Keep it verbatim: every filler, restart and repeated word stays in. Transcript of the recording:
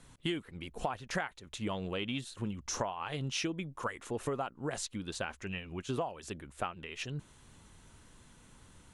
You can be quite attractive to young ladies when you try, and she'll be grateful for that rescue this afternoon, which is always a good foundation.